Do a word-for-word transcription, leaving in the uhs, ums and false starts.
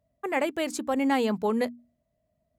நடைப்பயிற்சி பண்ணினா என் பொண்ணு.